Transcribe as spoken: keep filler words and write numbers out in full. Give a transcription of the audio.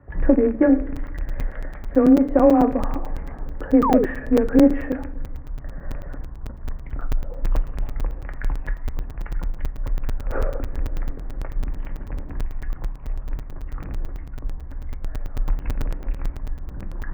特别硬，容易消化不好，可以不吃也可以吃。